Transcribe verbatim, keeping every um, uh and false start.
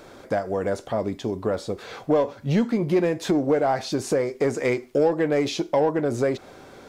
that word, that's probably too aggressive. Well, you can get into what I should say is a organization, organization